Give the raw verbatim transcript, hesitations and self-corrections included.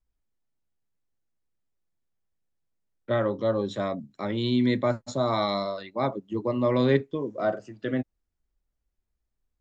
Claro, claro, o sea, a mí me pasa igual, pues yo cuando hablo de esto, ah, recientemente